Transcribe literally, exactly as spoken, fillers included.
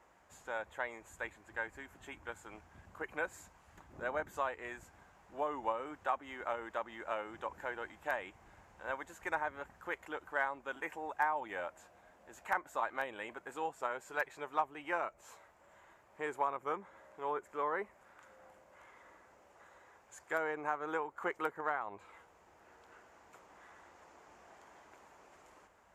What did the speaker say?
uh, train station to go to for cheapness and quickness. Their website is wowo dot co dot U K, and we're just going to have a quick look around the Little Owl Yurt. It's a campsite mainly, but there's also a selection of lovely yurts. Here's one of them in all its glory. Let's go in and have a little quick look around.